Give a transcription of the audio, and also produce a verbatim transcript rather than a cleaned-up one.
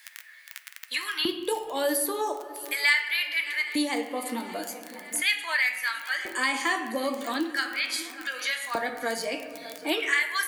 You need to also elaborate it with the help of numbers. Say, for example, I have worked on coverage closure for a project and I was